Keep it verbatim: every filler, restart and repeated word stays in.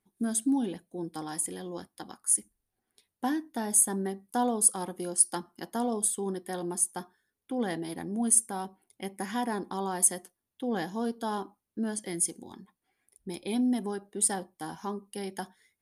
myös muille kuntalaisille luettavaksi. Päättäessämme talousarviosta ja taloussuunnitelmasta tulee meidän muistaa, että hädänalaiset tulee hoitaa myös ensi vuonna. Me emme voi pysäyttää hankkeita